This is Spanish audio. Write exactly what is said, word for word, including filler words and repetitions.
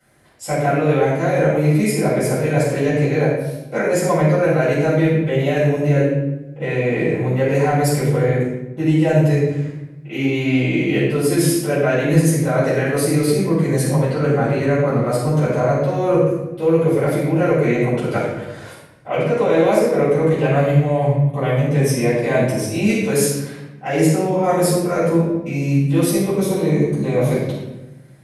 Sacarlo de banca era muy difícil, a pesar de la estrella que él era. Pero en ese momento el Real Madrid también venía del Mundial, eh, el Mundial de James, que fue brillante. Y entonces Real Madrid necesitaba tenerlo sí o sí, porque en ese momento Real Madrid era cuando más contrataba todo, todo lo que fuera figura, lo quería contratar. Ahorita todavía lo hace, pero creo que ya no al mismo, con la misma intensidad que antes. Y pues ahí estuvo James un rato y yo siento que eso le, le afectó.